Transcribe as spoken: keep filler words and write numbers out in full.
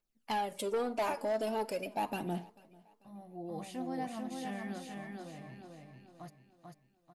啊，主动打过电话给你爸爸吗？哦，我是会在他们生日的时候，对，